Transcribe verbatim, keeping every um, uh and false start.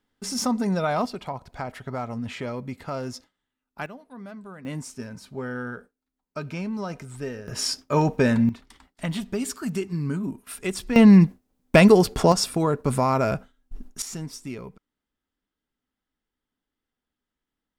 This is something that I also talked to Patrick about on the show, because I don't remember an instance where a game like this opened and just basically didn't move. It's been Bengals plus four at Bovada since the open.